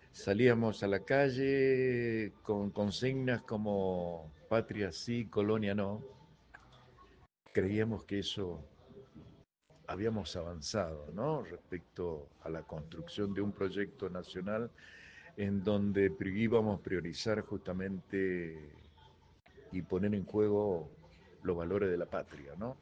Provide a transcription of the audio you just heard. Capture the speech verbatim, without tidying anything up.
Salíamos a la calle con consignas como patria sí, colonia no. Creíamos que eso habíamos avanzado, ¿no? Respecto a la construcción de un proyecto nacional en donde íbamos a priorizar justamente y poner en juego los valores de la patria, ¿no?